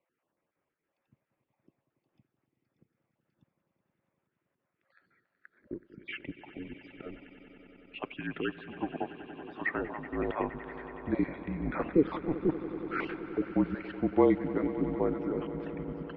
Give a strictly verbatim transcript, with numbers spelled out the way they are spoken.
Ich hab hier direkt zum Büro. Das ist wahrscheinlich ein Kommentar. Nee, liegen da. Obwohl sie nicht vorbeigegangen sind, meines Erachtens liegen.